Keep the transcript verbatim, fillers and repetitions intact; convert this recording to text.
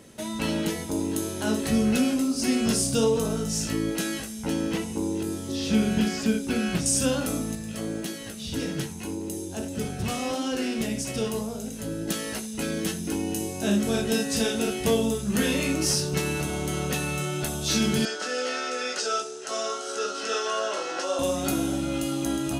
I'm cruising the stores, should be sipping the sun. Yeah, at the party next door. And when the telephone rings, should be picked up off the floor.